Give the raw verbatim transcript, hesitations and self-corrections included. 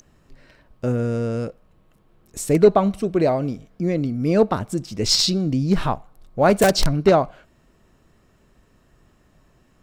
呃，谁都帮助不了你，因为你没有把自己的心理好。我一直在强调，